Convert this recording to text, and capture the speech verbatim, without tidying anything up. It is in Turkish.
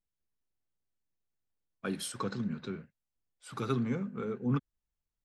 Hayır, su katılmıyor tabii. Su katılmıyor. Ee, onu